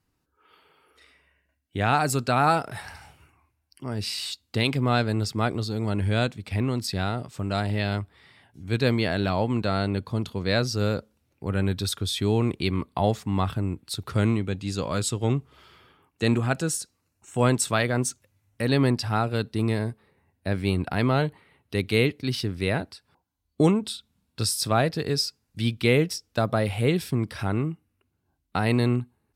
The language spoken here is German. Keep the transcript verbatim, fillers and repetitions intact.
Ja, also da, ich denke mal, wenn das Magnus irgendwann hört, wir kennen uns ja, von daher wird er mir erlauben, da eine Kontroverse oder eine Diskussion eben aufmachen zu können über diese Äußerung. Denn du hattest vorhin zwei ganz elementare Dinge erwähnt. Einmal der geldliche Wert und das zweite ist, wie Geld dabei helfen kann, einen